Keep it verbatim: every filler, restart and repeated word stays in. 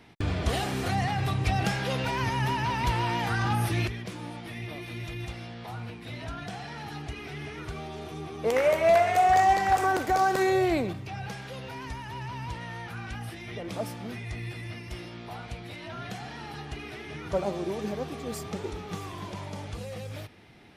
Eh, Malkani! बस बड़ा गुरूर है ना तुझे इस पे।